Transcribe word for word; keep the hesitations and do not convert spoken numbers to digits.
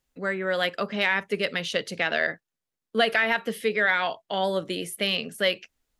where you were like, okay, I have to get my shit together. Like I have to figure out all of these things. Like